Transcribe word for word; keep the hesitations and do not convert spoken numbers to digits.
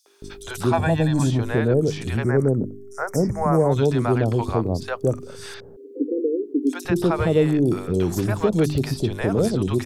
de travailler l'émotionnel, je dirais même un petit mois avant de démarrer le programme. Peut-être travailler, euh, de vous faire votre petit questionnaire, les autoquestionnaires,